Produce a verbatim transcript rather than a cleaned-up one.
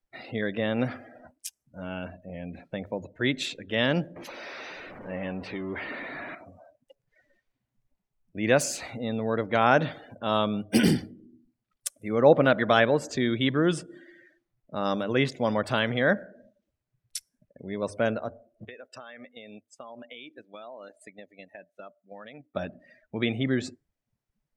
here again, uh, and thankful to preach again and to lead us in the Word of God. Um, if you would open up your Bibles to Hebrews um, at least one more time here. We will spend a bit of time in Psalm eight as well, a significant heads-up warning, but we'll be in Hebrews